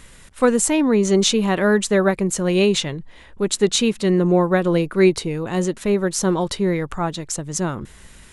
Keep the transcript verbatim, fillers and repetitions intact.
For the same reason she had urged their reconciliation, which the chieftain the more readily agreed to, as it favored some ulterior projects of his own.